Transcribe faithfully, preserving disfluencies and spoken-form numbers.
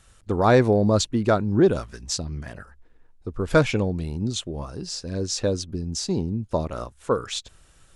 The rival must be gotten rid of in some manner. The professional means was, as has been seen, thought of first.